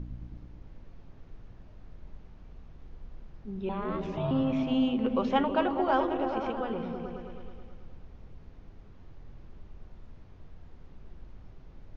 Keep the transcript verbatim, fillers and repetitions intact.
Ya, sí, sí. lo- O sea, nunca lo he jugado, pero sí sé cuál es.